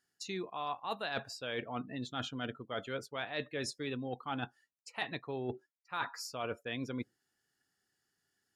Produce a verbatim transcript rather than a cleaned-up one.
to our other episode on international medical graduates, where Ed goes through the more kind of technical tax side of things. And we